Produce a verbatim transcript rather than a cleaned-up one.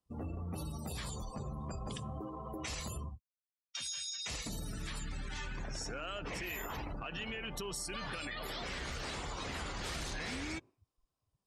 さて始めるとするかね。